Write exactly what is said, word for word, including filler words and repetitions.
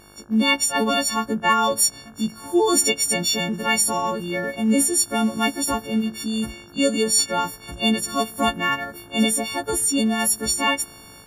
Next, I want to talk about the coolest extension that I saw all year, and this is from Microsoft M V P Ilya Struf, and it's called Front Matter, and it's a headless C M S for static